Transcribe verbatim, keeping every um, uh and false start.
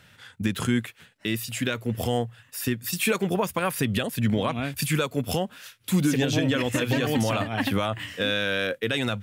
des trucs, et si tu la comprends, si tu la comprends pas, c'est pas grave, c'est bien, c'est du bon rap. Ouais. Si tu la comprends, tout devient bon génial bon. dans ta vie à ce moment-là, ouais. tu vois. Euh, et là, il y en a